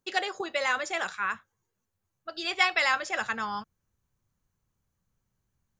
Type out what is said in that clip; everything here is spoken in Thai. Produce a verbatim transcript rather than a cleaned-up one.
พี่ก็ได้คุยไปแล้วไม่ใช่เหรอคะเมื่อกี้ได้แจ้งไปแล้วไม่ใช่เหรอคะน้อง